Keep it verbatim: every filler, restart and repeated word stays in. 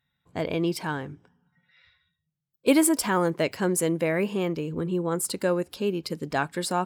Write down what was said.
at any time. It is a talent that comes in very handy when he wants to go with Katie to the doctor's office